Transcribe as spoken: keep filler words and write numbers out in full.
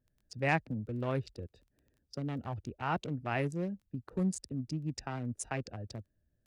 Werken beleuchtet, sondern auch die Art und Weise, wie Kunst im digitalen Zeitalter